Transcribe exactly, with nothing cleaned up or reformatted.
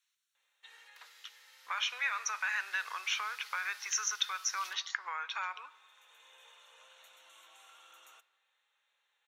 Waschen wir unsere Hände in Unschuld, weil wir diese Situation nicht gewollt haben?